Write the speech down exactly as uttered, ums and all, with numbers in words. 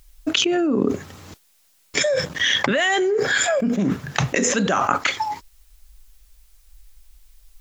Cute. Then it's the doc.